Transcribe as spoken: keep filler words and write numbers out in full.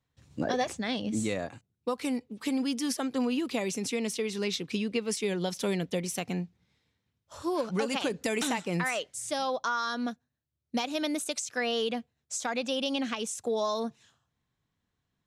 Like, oh, that's nice. Yeah. Well, can can we do something with you, Carrie? Since you're in a serious relationship, can you give us your love story in a thirty second? Ooh, really okay. quick, thirty seconds. All right. So, um, met him in the sixth grade. Started dating in high school.